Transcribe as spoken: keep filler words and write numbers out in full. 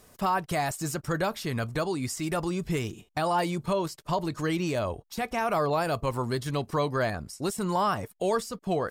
Podcast is a production of W C W P, L I U Post Public Radio. Check out our lineup of original programs, listen live, or support